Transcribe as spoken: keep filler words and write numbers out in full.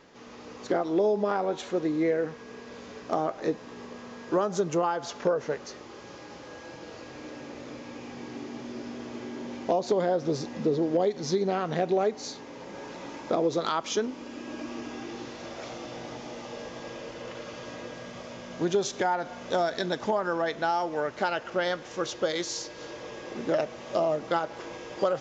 It's got low mileage for the year. Uh, it runs and drives perfect. Also has the, the white xenon headlights. That was an option. We just got it uh, in the corner right now. We're kind of cramped for space. We got uh, got quite a